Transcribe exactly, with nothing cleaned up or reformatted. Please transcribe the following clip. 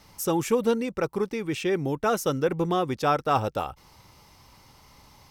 સંશોધનની પ્રકૃતિ વિશે મોટા સંદર્ભમાં વિચારતા હતા.